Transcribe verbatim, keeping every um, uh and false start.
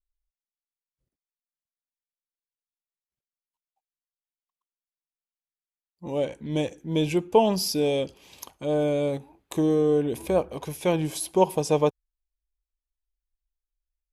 Ouais, mais, mais je pense euh, euh, que, le faire, que faire du sport face à